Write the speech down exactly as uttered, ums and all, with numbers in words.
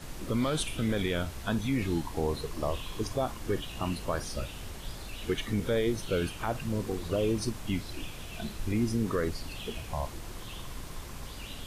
The most familiar and usual cause of love is that which comes by sight, which conveys those admirable rays of beauty and pleasing graces to the heart.